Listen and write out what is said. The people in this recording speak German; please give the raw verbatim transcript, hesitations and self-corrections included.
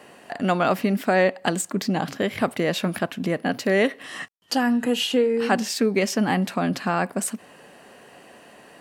Nochmal auf jeden Fall alles Gute nachträglich. Ich habe dir ja schon gratuliert natürlich. Dankeschön. Hattest du gestern einen tollen Tag? Was